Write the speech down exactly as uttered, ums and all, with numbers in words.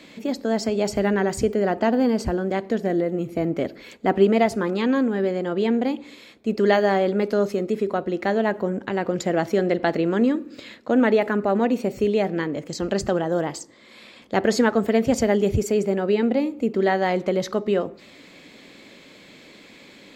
Todas ellas serán a las siete de la tarde en el Salón de Actos del Learning Center. La primera es mañana, nueve de noviembre, titulada El método científico aplicado a la, con, a la conservación del patrimonio, con María Campoamor y Cecilia Hernández, que son restauradoras. La próxima conferencia será el dieciséis de noviembre, titulada El telescopio